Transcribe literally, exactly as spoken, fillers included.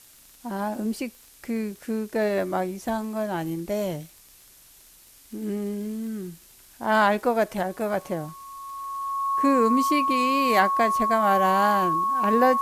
아, 음식 그 그게 막 이상한 건 아닌데. 음. 아, 알 것 같아. 알 것 같아요. 그 음식이 아까 제가 말한 알러지